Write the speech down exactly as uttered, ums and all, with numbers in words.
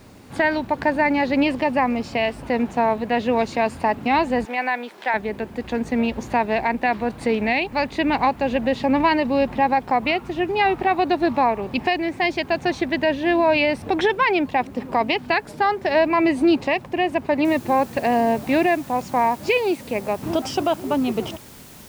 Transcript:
W celu pokazania, że nie zgadzamy się z tym, co wydarzyło się ostatnio, ze zmianami w prawie dotyczącymi ustawy antyaborcyjnej. Walczymy o to, żeby szanowane były prawa kobiet, żeby miały prawo do wyboru. I w pewnym sensie to, co się wydarzyło, jest pogrzebaniem praw tych kobiet, tak? Stąd e, mamy znicze, które zapalimy pod e, biurem posła Zielińskiego. To trzeba chyba nie być